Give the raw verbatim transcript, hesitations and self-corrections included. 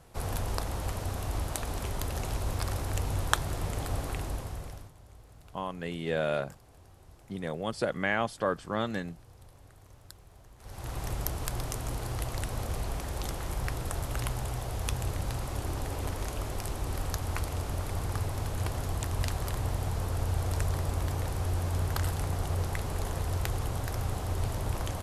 On the, uh, you know, once that mouse starts running,